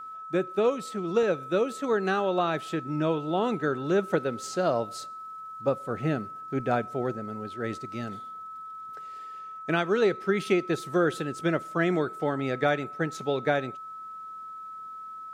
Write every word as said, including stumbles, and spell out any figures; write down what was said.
that those who live, those who are now alive, should no longer live for themselves, but for Him who died for them and was raised again. And I really appreciate this verse, and it's been a framework for me, a guiding principle, a guiding